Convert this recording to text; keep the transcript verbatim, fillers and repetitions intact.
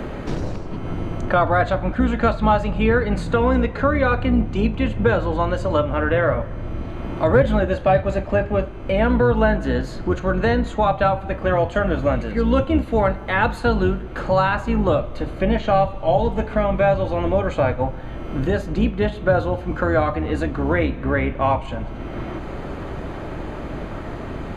Kyle Bradshaw from Cruiser Customizing here, installing the Kuryakyn deep dish bezels on this eleven hundred Aero. Originally this bike was equipped with amber lenses, which were then swapped out for the clear alternatives lenses. If you're looking for an absolute classy look to finish off all of the chrome bezels on the motorcycle, this deep dish bezel from Kuryakyn is a great, great option.